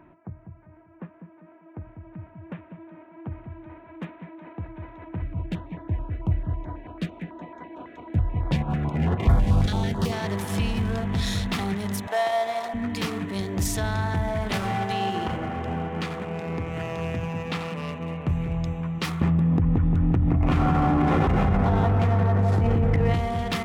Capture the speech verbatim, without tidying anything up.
I got a fever and it's burning deep inside of me. I got a secret